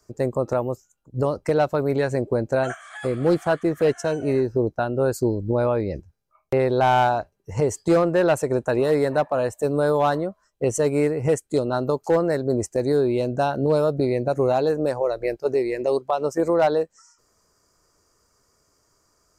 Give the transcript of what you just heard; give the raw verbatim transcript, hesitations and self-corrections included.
Encontramos que las familias se encuentran eh, muy satisfechas y disfrutando de su nueva vivienda. Eh, la gestión de la Secretaría de Vivienda para este nuevo año es seguir gestionando con el Ministerio de Vivienda nuevas viviendas rurales, mejoramientos de viviendas urbanos y rurales,